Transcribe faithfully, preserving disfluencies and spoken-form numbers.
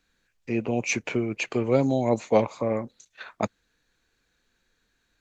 et donc tu peux, tu peux vraiment avoir euh, un